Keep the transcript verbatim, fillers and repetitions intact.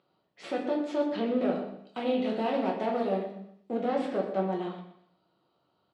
सततचं थंड आणि ढगाळ वातावरण उदास करतं मला.